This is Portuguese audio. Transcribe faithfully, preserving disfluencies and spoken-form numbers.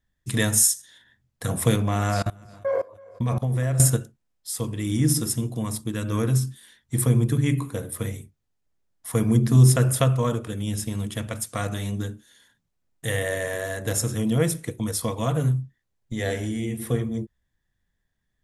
crianças. Então foi uma, uma conversa sobre isso, assim, com as cuidadoras, e foi muito rico, cara. Foi, foi muito satisfatório para mim, assim, eu não tinha participado ainda é, dessas reuniões, porque começou agora, né? E aí foi muito